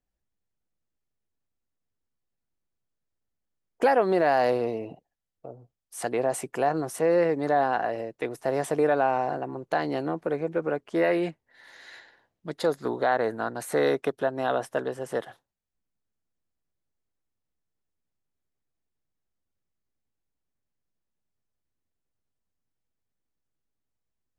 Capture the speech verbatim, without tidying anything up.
Claro, mira, eh, salir a ciclar, no sé, mira, eh, te gustaría salir a la, a la montaña, ¿no? Por ejemplo, por aquí hay muchos lugares, ¿no? No sé qué planeabas tal vez hacer.